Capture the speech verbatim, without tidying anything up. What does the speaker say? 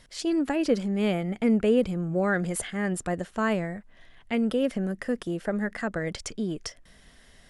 She invited him in and bade him warm his hands by the fire, and gave him a cookie from her cupboard to eat.